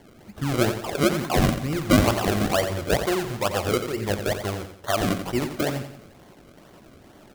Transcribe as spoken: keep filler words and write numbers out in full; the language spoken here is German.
Diese Kronenaufsicht war eine eigene Woche, die war heute in der Woche Kalle Telefon